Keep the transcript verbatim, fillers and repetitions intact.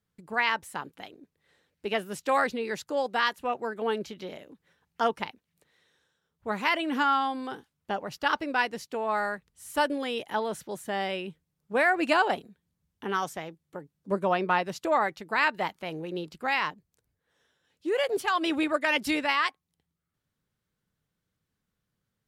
to grab something because the store is near your school. That's what we're going to do. Okay. We're heading home, but we're stopping by the store. Suddenly, Ellis will say, where are we going? And I'll say, we're, we're going by the store to grab that thing we need to grab. You didn't tell me we were going to do that.